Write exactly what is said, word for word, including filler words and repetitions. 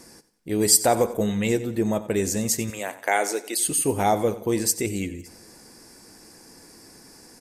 Eu estava com medo de uma presença em minha casa que sussurrava coisas terríveis.